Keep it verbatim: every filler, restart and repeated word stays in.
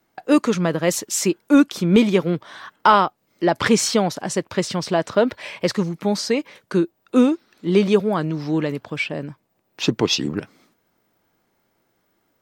eux que je m'adresse, c'est eux qui m'éliront à la préscience, à cette préscience-là à Trump. Est-ce que vous pensez que eux l'éliront à nouveau l'année prochaine ? C'est possible.